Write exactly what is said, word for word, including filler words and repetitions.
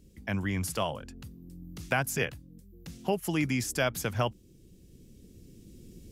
and reinstall it. That's it. Hopefully these steps have helped